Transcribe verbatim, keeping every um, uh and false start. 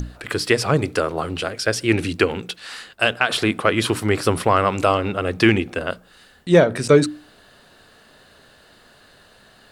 because yes, I need that lounge access, even if you don't. And actually quite useful for me because I'm flying up and down and I do need that. Yeah, because those